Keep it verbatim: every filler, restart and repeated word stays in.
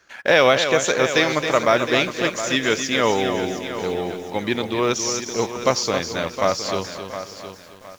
É, eu acho que essa, eu tenho um trabalho bem flexível, assim, eu, eu combino duas ocupações, né? Eu faço